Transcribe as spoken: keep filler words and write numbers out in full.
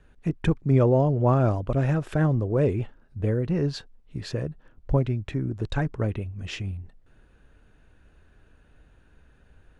"It took me a long while, but I have found the way. There it is," he said, pointing to the typewriting machine.